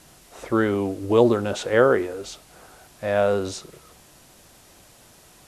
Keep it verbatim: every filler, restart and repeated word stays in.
through wilderness areas as